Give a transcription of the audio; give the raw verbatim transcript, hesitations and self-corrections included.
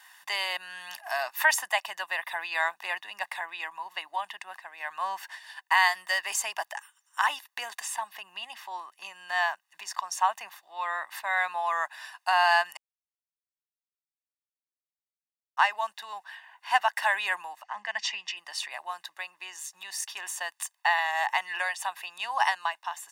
the um, uh, first decade of their career, they are doing a career move, they want to do a career move, and uh, they say, but I've built something meaningful in uh, this consulting for firm, or um, I want to have a career move. I'm going to change industry. I want to bring this new skill set uh, and learn something new, and my past